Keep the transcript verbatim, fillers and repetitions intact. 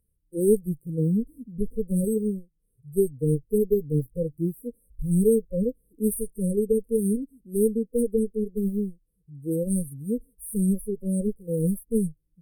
ਇਹ दिखना दुखदाई है। जो डॉक्टर के दफ्तर किस थारे पर इस चाली का ध्यान नहीं दिता जा करता है। जोड़ा भी साफ सुथरा रखने वास्ते